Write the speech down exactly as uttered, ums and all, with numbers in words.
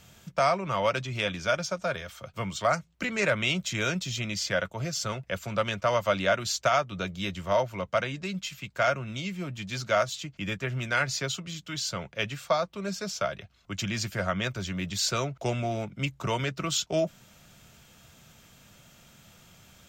na hora de realizar essa tarefa. Vamos lá? Primeiramente, antes de iniciar a correção, é fundamental avaliar o estado da guia de válvula para identificar o nível de desgaste e determinar se a substituição é de fato necessária. Utilize ferramentas de medição como micrômetros ou